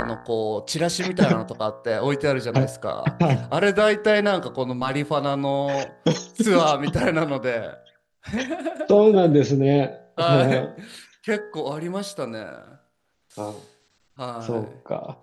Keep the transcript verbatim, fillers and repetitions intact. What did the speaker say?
のこうチラシみたいなのとかあって置いてあるじゃないですか。あれ大体なんかこのマリファナのツアーみたいなのでそうなんですね。はい、結構ありましたね。あ、はそうい。か。